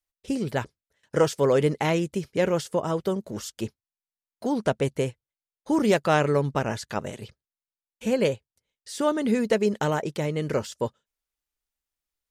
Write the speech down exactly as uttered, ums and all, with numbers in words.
Hilda, rosvoloiden äiti ja rosvoauton kuski. Kultapete, Hurja Karlon paras kaveri. Hele, Suomen hyytävin alaikäinen rosvo,